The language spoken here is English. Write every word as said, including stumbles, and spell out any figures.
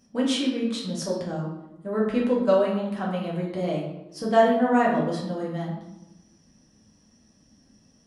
When she reached Mistletoe, there were people going and coming every day, so that an arrival was no event.